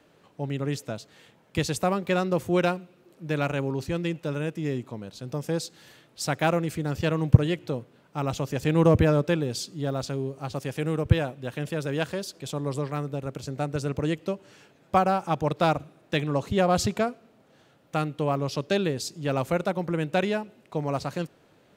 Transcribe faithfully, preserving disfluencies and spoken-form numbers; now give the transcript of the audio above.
o minoristas, que se estaban quedando fuera de la revolución de Internet y de e-commerce. Entonces, sacaron y financiaron un proyecto a la Asociación Europea de Hoteles y a la Asociación Europea de Agencias de Viajes, que son los dos grandes representantes del proyecto, para aportar tecnología básica tanto a los hoteles y a la oferta complementaria como a las agencias.